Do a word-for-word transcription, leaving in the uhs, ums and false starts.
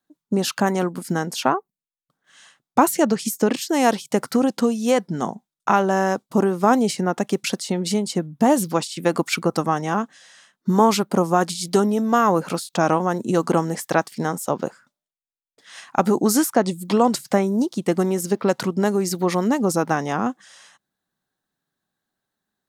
mieszkania lub wnętrza? Pasja do historycznej architektury to jedno, ale porywanie się na takie przedsięwzięcie bez właściwego przygotowania może prowadzić do niemałych rozczarowań i ogromnych strat finansowych. Aby uzyskać wgląd w tajniki tego niezwykle trudnego i złożonego zadania,